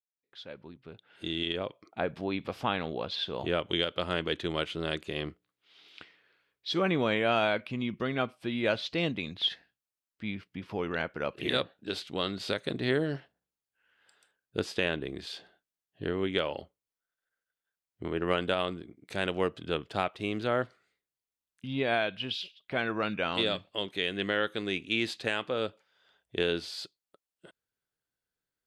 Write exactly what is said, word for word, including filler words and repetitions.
I believe. Uh, yep. I believe the final was. So. Yep, we got behind by too much in that game. So anyway, uh, can you bring up the uh, standings be before we wrap it up here? Yep, just one second here. The standings. Here we go. You want me to run down kind of where the top teams are? Yeah, just kind of run down. Yeah, okay. In the American League East, Tampa is